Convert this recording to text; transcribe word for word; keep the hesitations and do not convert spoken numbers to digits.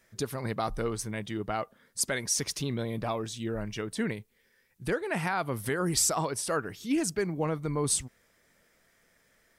differently about those than I do about spending sixteen million dollars a year on Joe Thuney. They're going to have a very solid starter. He has been one of the most